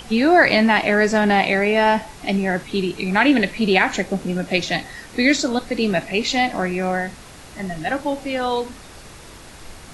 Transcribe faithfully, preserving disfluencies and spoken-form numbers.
you are in that Arizona area and you're a pedi- you're not even a pediatric lymphedema patient, but you're just a lymphedema patient, or you're in the medical field,